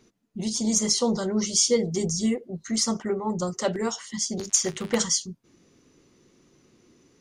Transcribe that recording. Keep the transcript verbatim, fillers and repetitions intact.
L'utilisation d'un logiciel dédié ou plus simplement d'un tableur facilite cette opération.